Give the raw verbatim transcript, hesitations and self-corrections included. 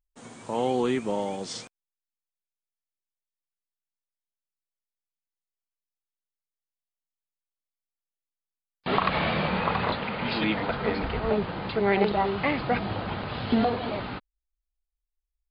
Holy balls. Turn right into that.